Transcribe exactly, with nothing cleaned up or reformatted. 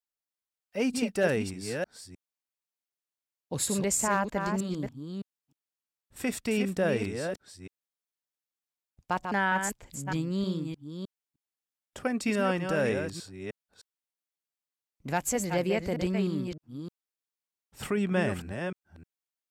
eighty days. osmdesát dní. Fifteen days. patnáct dní. Twenty-nine days. dvacet devět dní. Three men.